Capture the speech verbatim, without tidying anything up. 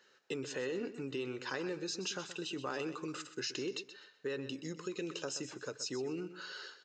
In Fällen, in denen keine wissenschaftliche Übereinkunft besteht, werden die übrigen Klassifikationen